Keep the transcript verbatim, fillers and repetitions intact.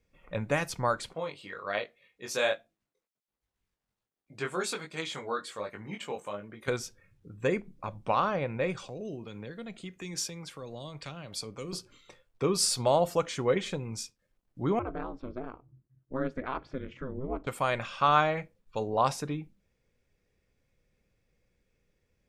And that's Mark's point here, right? Is that diversification works for like a mutual fund because they buy and they hold and they're going to keep these things for a long time. So those those small fluctuations, we want to balance those out. Whereas the opposite is true. We want to find high velocity